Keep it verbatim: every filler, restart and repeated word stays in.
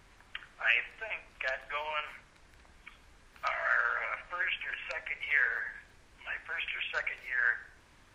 I think I'd go in our uh, first or second year, my first or second year